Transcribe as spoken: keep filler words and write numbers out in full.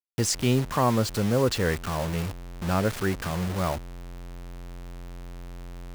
His scheme promised a military colony, not a free commonwealth.